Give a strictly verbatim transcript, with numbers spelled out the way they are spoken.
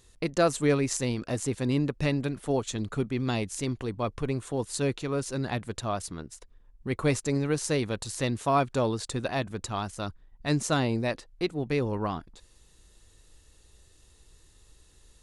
It does really seem as if an independent fortune could be made simply by putting forth circulars and advertisements, requesting the receiver to send five dollars to the advertiser and saying that it will be all right.